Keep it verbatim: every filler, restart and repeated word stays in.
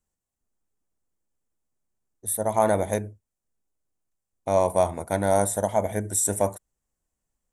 الصراحة أنا بحب. اه فاهمك، أنا الصراحة بحب الصيف أكتر.